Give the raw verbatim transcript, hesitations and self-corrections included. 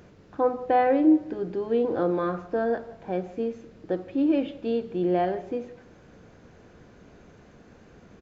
comparing to doing a master thesis the P H D